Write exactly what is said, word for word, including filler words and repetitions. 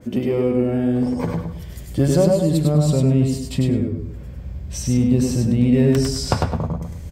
deodorant. This actually smells so nice too. See this Adidas